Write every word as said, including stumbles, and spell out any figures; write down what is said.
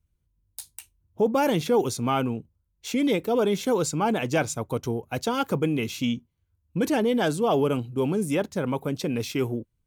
Hubbaren Shehu Usmanu shi ne kabarin Shehu Usmanu a jihar Sokoto, a can aka binne shi. Mutane na zuwa wurin domin ziyartar makwancin na Shehu.